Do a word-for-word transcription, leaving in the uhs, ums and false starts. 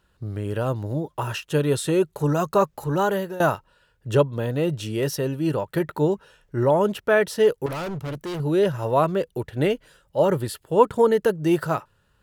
मेरा मुँह आश्चर्य से खुला का खुला रह गया जब मैंने G S L V rocket को लॉन्चपैड से उड़ान भरते हुए हवा में उठने और विस्फोट होने तक देखा।